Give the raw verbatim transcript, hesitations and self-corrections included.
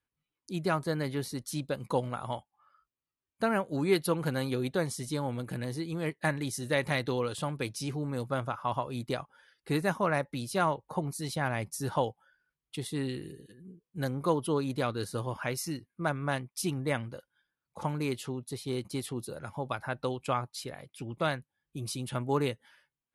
疫调真的就是基本功啦齁。当然五月中可能有一段时间我们可能是因为案例实在太多了，双北几乎没有办法好好疫调，可是在后来比较控制下来之后，就是能够做疫调的时候，还是慢慢尽量的匡列出这些接触者，然后把它都抓起来，阻断隐形传播链。